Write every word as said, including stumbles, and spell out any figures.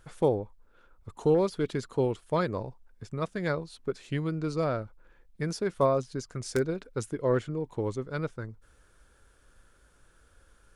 four. A cause which is called final is nothing else but human desire, insofar as it is considered as the original cause of anything.